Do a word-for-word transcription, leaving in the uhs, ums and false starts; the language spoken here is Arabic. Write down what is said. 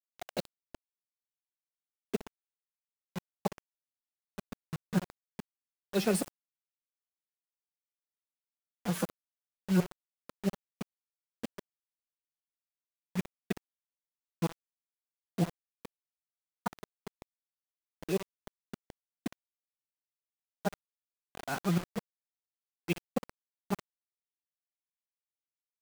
عشر سنة